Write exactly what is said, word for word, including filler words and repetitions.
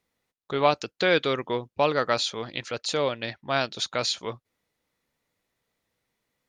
Kui vaatad tööturgu, palgakasvu, inflatsiooni, majanduskasvu...